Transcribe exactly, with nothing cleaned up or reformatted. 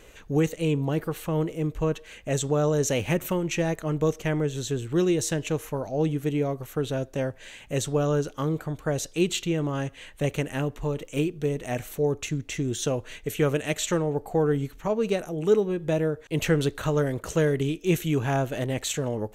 with a microphone input as well as a headphone jack on both cameras. This is really essential for all you videographers out there, as well as uncompressed H D M I that can output eight bit at four twenty-two. So if you have an external recorder, you could probably get a little bit better in terms of color and clarity if you have an external recorder.